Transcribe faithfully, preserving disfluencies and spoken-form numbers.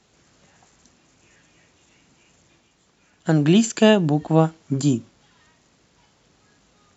английская буква д